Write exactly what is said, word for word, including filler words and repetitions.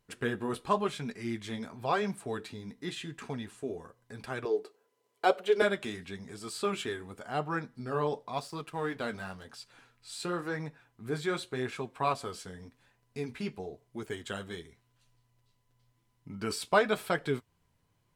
Which paper was published in Aging, Volume fourteen, Issue twenty-four, entitled Epigenetic Aging is Associated with Aberrant Neural Oscillatory Dynamics Serving Visuospatial Processing in People with H I V. Despite effective